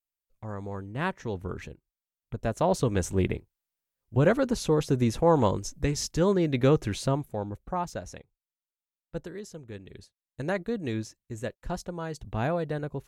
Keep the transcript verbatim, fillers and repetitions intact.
are a more natural version, but that's also misleading. Whatever the source of these hormones, they still need to go through some form of processing. But there is some good news, and that good news is that customized bioidentical